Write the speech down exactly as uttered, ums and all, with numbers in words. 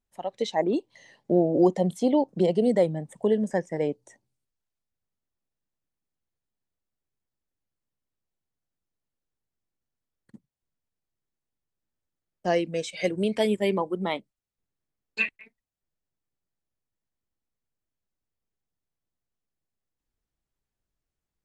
اتفرجتش عليه. و... وتمثيله بيعجبني دايما في كل المسلسلات. طيب ماشي حلو، مين تاني طيب موجود معاك؟